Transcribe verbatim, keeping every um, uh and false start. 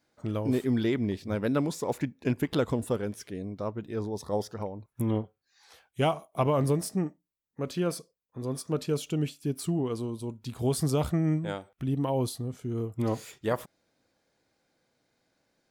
Lauf. Nee, im Leben nicht. Nein, wenn, dann musst du auf die Entwicklerkonferenz gehen. Da wird eher sowas rausgehauen. Ja, ja, aber ansonsten, Matthias, ansonsten, Matthias, stimme ich dir zu. Also so die großen Sachen ja. blieben aus, ne? Für ja. ja.